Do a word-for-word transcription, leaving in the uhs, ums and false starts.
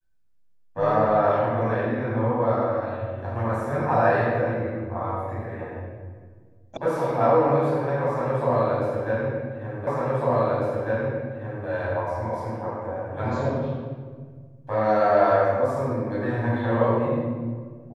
فاحنا كنا قايلين ان هو يعني احنا مقسمينها على ايام تقريبا على ما افتكر يعني. بس واحنا اول ما نوصل هناك اصلا نوصل على امستردام. اصلا نوصل على امستردام، العاصمة أصلا بتاعت هولندا. بالظبط. فكانت أصلا المدينة هناك حلوة قوي.